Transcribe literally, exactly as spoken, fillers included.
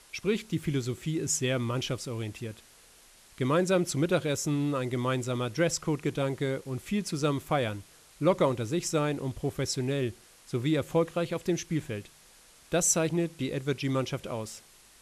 Sprich, die Philosophie ist sehr mannschaftsorientiert. Gemeinsam zu Mittagessen, ein gemeinsamer Dresscode-Gedanke und viel zusammen feiern, locker unter sich sein und professionell sowie erfolgreich auf dem Spielfeld. Das zeichnet die Edward G-Mannschaft aus.